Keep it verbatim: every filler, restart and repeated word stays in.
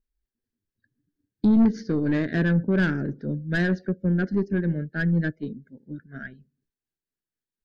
Il sole era ancora alto, ma era sprofondato dietro le montagne da tempo, ormai.